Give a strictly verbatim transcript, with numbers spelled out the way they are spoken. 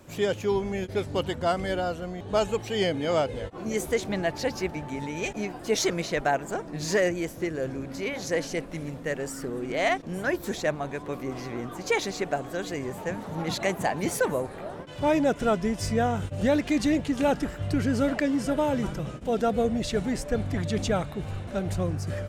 Przyjaciółmi się spotykamy razem i bardzo przyjemnie, ładnie. Jesteśmy na trzeciej Wigilii i cieszymy się bardzo, że jest tyle ludzi, że się tym interesuje. No i cóż ja mogę powiedzieć więcej? Cieszę się bardzo, że jestem z mieszkańcami Suwałk. Fajna tradycja. Wielkie dzięki dla tych, którzy zorganizowali to. Podobał mi się występ tych dzieciaków tańczących.